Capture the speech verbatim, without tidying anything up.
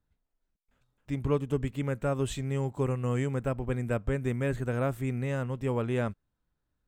την πρώτη τοπική μετάδοση νέου κορονοϊού μετά από πενήντα πέντε ημέρες, καταγράφει η Νέα Νότια Ουαλία.